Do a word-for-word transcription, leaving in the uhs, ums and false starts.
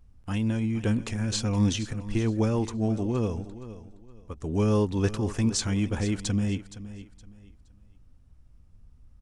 I know you don't care so long as you can appear well to all the world, but the world little thinks how you behave to me.